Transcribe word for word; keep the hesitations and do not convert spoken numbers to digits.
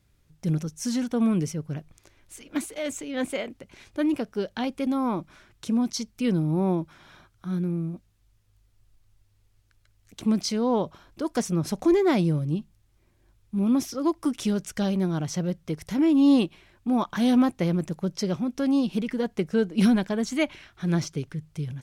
っていうのと通じると思うんですよ。これすいませんすいませんって、とにかく相手の気持ちっていうのをあの気持ちをどっかその損ねないようにものすごく気を使いながら喋っていくために、もう謝って謝ってこっちが本当にへりくだってくるような形で話していくっていうような、